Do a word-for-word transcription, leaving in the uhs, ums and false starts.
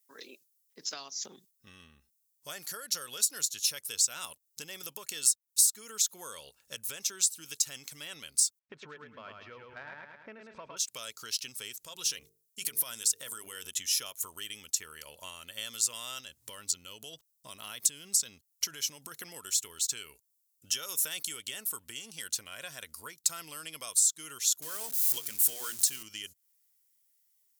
great. It's awesome. Hmm. Well, I encourage our listeners to check this out. The name of the book is Scooter Squirrel, Adventures Through the Ten Commandments. It's written by Joe Pack and is published by Christian Faith Publishing. You can find this everywhere that you shop for reading material, on Amazon, at Barnes and Noble, on iTunes, and traditional brick-and-mortar stores, too. Joe, thank you again for being here tonight. I had a great time learning about Scooter Squirrel. Looking forward to the